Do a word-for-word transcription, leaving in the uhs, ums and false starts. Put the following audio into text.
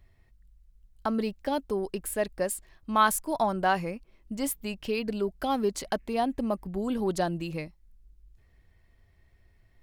America ਤੋਂ ਇੱਕ circus Moscow ਆਉਂਦਾ ਹੈ, ਜਿਸ ਦੀ ਖੇਡ ਲੋਕਾਂ ਵਿੱਚ ਅਤਿਅੰਤ ਮਕਬੂਲ ਹੋ ਜਾਂਦੀ ਹੈ।